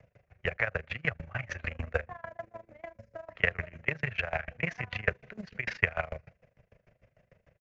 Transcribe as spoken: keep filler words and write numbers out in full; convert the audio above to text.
e a cada dia mais linda. Quero lhe desejar, nesse dia tão especial,